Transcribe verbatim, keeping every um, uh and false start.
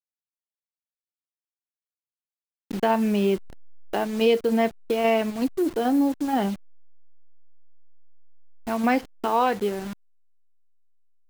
Dá medo. Dá medo, né? Porque é muitos anos, né? É uma história.